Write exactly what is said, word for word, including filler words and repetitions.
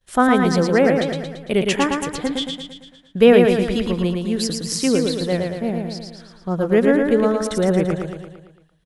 Fine is a rarity. It attracts attention. Very few people make use of the sewers for their affairs, while the river belongs to everybody.